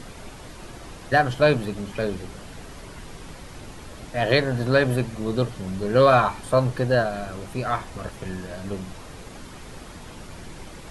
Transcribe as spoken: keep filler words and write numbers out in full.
لا مش لايبزيج مش لايبزيج يعني غير لايبزيج ودورتموند اللي هو حصان كده وفيه احمر في اللون.